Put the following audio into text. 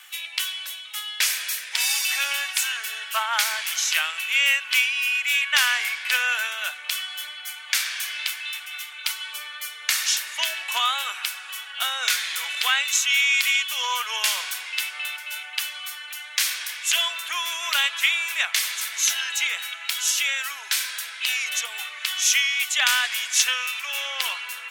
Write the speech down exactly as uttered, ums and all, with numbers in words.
想念你的那一刻，是疯狂而又欢喜的堕落，中突然停了，世界陷入一种虚假的承诺。